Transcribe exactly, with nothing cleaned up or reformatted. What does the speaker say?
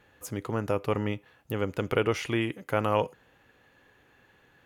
tými komentátormi, neviem, ten predošlý kanál